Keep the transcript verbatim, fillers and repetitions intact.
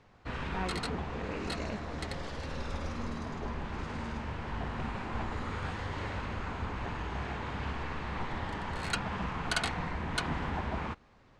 I just want a rainy day.